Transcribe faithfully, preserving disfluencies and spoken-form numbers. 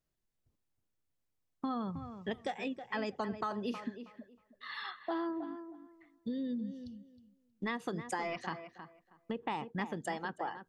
เออแล้วก็ไอ้อะไรตอนตอนอีกว้าวอืมน่าสนใจค่ะไม่แปลกน่าสนใจมากกว่า